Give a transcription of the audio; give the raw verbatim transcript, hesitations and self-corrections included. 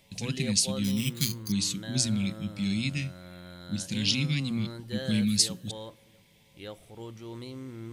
Stotine sudionika koji su uzimali opioide u istraživanjima u kojima su